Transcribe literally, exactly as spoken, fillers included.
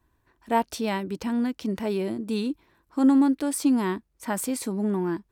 राठीया बिथांनो खिन्थायो दि हनुमन्त सिंहआ सासे सुबुं नङा।